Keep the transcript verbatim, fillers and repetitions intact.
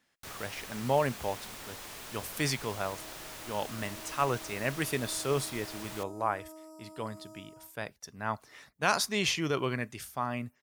pressure, and more importantly, your physical health, your mentality, and everything associated with your life is going to be affected. Now, that's the issue that we're going to define